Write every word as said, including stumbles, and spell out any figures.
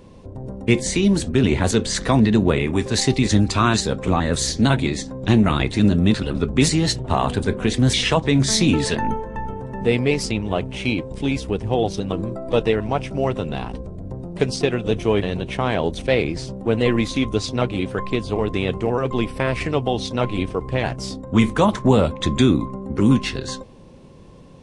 It seems Billy has absconded away with the city's entire supply of Snuggies, and right in the middle of the busiest part of the Christmas shopping season. They may seem like cheap fleece with holes in them, but they're much more than that. Consider the joy in a child's face when they receive the Snuggie for kids or the adorably fashionable Snuggie for pets. We've got work to do, Brooches.